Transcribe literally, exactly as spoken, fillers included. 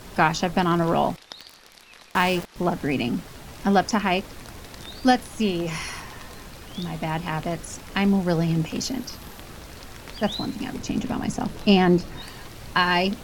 Gosh, I've been on a roll. I love reading. I love to hike. Let's see. My bad habits. I'm really impatient. That's one thing I would change about myself. And I